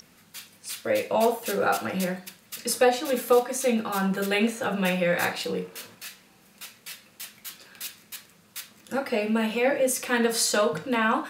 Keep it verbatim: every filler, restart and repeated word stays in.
Spray all throughout my hair. Especially focusing on the length of my hair, actually. Okay, my hair is kind of soaked now,